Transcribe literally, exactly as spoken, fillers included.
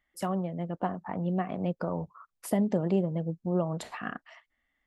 教你的那个办法，你买那个三得利的那个乌龙茶，